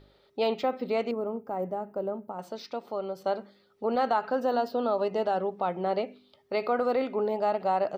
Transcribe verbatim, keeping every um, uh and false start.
यांच्या फिर्यादीवरून कायदा कलम पासष्ट फ नुसार गुन्हा दाखल झाला असून अवैध दारू पाडणारे रेकॉर्डवरील गुन्हेगार गार